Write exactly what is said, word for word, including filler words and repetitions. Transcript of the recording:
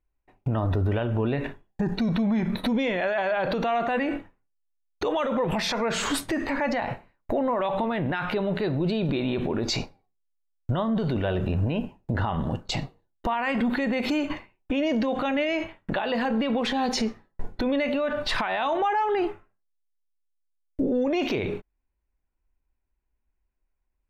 নন্দদুলাল বললেন, তুমি তুমি এত তাড়াতাড়ি? তোমার উপর ভরসা করে সুস্থির থাকা যায়? কোনো রকমের নাকে মুখে গুজেই বেরিয়ে পড়েছি। নন্দদুলাল গিন্নি ঘাম মুছছেন। পাড়ায় ঢুকে দেখি ইনি দোকানে গালে হাত দিয়ে বসে আছে। তুমি নাকি ওর ছায়াও মারাওনি? উনি কে?